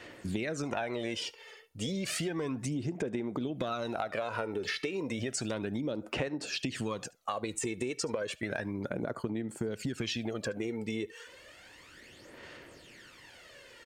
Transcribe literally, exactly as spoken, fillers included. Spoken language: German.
Wer sind eigentlich die Firmen, die hinter dem globalen Agrarhandel stehen, die hierzulande niemand kennt? Stichwort A B C D zum Beispiel, ein, ein Akronym für vier verschiedene Unternehmen, die